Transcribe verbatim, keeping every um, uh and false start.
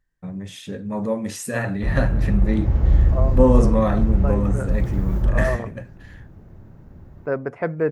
مش الموضوع مش سهل يعني في البيت. اه، بوظ بالظبط. مواعين طيب. وتبوظ اكل اه. وبتاع. طيب، بتحب